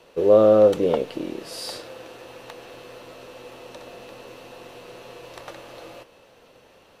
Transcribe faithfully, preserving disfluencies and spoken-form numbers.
Love the Yankees.